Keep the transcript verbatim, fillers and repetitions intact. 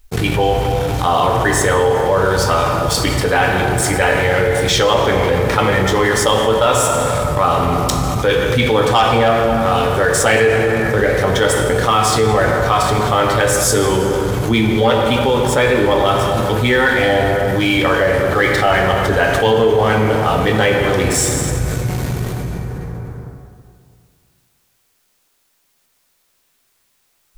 people uh, or pre-sale orders. Uh, we'll speak to that, and you can see that here if you show up and, and come and enjoy yourself with us. Um, but people are talking up, uh, they're excited, they're going to come dressed up in costume. We're in a costume contest, so we want people excited, we want lots of people here, and we are going to have a great time up to that twelve oh one uh, midnight release.